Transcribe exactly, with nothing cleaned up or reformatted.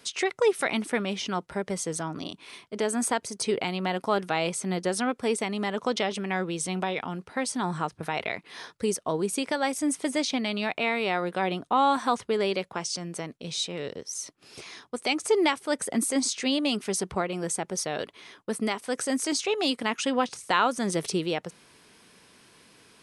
strictly for informational purposes only. It doesn't substitute any medical advice, and it doesn't replace any medical judgment or reasoning by your own personal health provider. Please always seek a licensed physician in your area regarding all health-related questions and issues. Well, thanks to Netflix Instant Streaming for supporting this episode. With Netflix Instant Streaming, you can actually watch thousands of T V episodes